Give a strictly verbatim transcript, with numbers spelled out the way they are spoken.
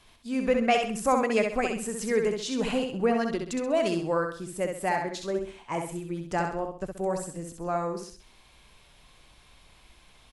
You've been making so many acquaintances here that you ain't willing to do any work, he said savagely as he redoubled the force of his blows.